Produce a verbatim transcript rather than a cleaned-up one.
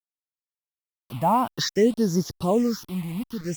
Da stellte sich Paulus in die Mitte des